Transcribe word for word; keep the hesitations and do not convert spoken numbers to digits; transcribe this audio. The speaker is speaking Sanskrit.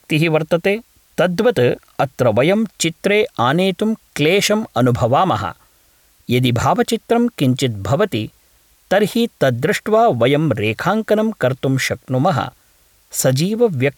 शक्तिः वर्तते तद्वत् अत्र वयं चित्रे आनेतुं क्लेशम् अनुभवामः। यदि भावचित्रं किञ्चित् भवति तर्हि तद्दृष्ट्वा वयं रेखाङ्कनं कर्तुं शक्नुमः। सजीवव्यक्तिः